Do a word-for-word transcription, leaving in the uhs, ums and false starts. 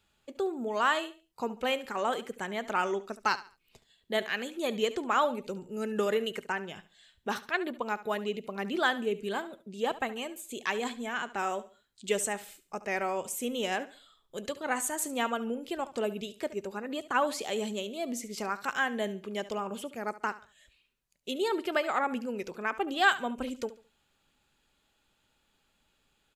itu mulai komplain kalau iketannya terlalu ketat. Dan anehnya dia tuh mau gitu ngendorin iketannya. Bahkan di pengakuan dia di pengadilan, dia bilang dia pengen si ayahnya atau Joseph Otero Senior untuk ngerasa senyaman mungkin waktu lagi diikat gitu. Karena dia tahu si ayahnya ini habis kecelakaan dan punya tulang rusuk yang retak. Ini yang bikin banyak orang bingung gitu. Kenapa dia memperhitung